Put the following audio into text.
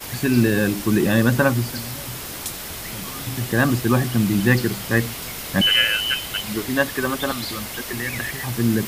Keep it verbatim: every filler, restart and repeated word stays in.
بس ال- الكلية يعني مثلا في الثانوية نفس الكلام، بس الواحد كان بيذاكر في ساعتها يعني. بيبقى في ناس كده مثلا بتبقى مش اللي هي الدحيحة في